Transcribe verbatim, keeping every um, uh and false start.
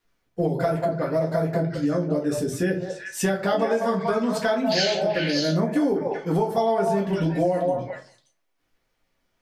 pô, o cara, agora o cara é campeão do A D C C, você acaba levantando os caras em volta também, né? Não que o... Eu vou falar um exemplo do Gordon.